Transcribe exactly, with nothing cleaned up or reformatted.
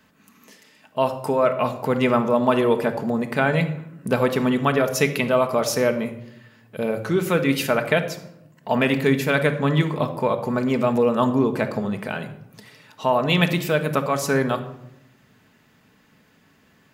akkor, akkor nyilvánvalóan magyarul kell kommunikálni, de hogyha mondjuk magyar cégként el akarsz érni külföldi ügyfeleket, amerikai ügyfeleket mondjuk, akkor, akkor meg nyilvánvalóan angolul kell kommunikálni. Ha német ügyfeleket akarsz elérni,